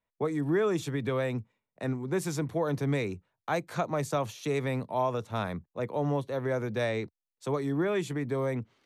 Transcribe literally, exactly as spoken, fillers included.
What you really should be doing, and this is important to me, I cut myself shaving all the time, like almost every other day. So what you really should be doing